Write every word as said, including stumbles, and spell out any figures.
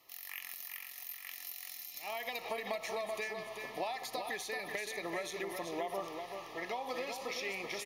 Now I got it pretty much roughed in. The black stuff you're seeing is basically the residue from the rubber. We're going to go over this machine just